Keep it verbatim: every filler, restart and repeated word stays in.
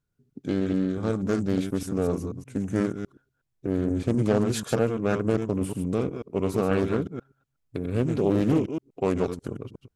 e, harbiden değişmesi lazım. Çünkü e, hem yanlış karar verme konusunda orası ayrı, e, hem de oyunu oynatmıyorlar.